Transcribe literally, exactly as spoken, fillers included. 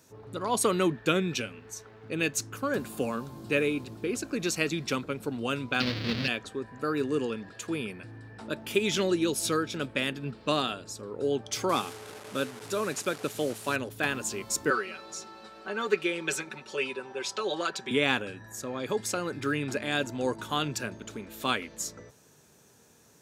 There are also no dungeons. In its current form, Dead Age basically just has you jumping from one battle to the next with very little in between. Occasionally you'll search an abandoned bus or old truck, but don't expect the full Final Fantasy experience. I know the game isn't complete and there's still a lot to be added, so I hope Silent Dreams adds more content between fights.